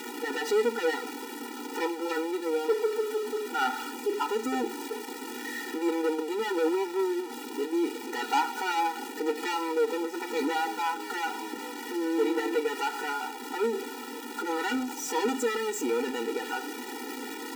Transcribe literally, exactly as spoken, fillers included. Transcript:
Natasha itu kayak perempuan gitu ya. Nah aku tuh diem-diem begini agak wibu, jadi gataka ke Jepang tuh kan bisa pakai gataka, jadi Dante gataka. Tapi kedengeran solid suaranya sih udah Dante gataka.